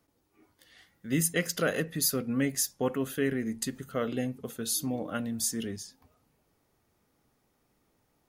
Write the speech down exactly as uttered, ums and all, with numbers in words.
This extra episode makes "Bottle Fairy" the typical length of a small anime series.